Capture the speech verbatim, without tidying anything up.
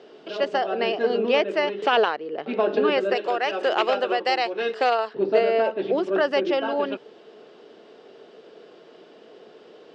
și să ne înghețe salariile. Nu este corect, având în vedere că de unsprezece luni